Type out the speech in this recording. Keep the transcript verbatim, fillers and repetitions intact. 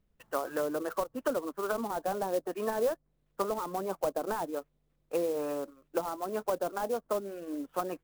Lo, lo mejorcito, lo que nosotros llamamos acá en las veterinarias, son los amonios cuaternarios. Eh, los amonios cuaternarios son, son